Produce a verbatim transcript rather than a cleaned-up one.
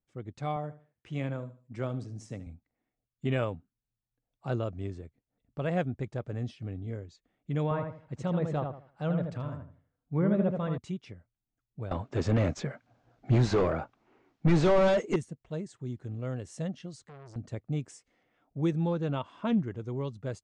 for guitar, piano, drums, and singing. You know, I love music, but I haven't picked up an instrument in years. You know why? I tell myself, I don't have time. Where am I going to find a teacher? Well, there's an answer. Musora. Musora is the place where you can learn essential skills and techniques with more than a hundred of the world's best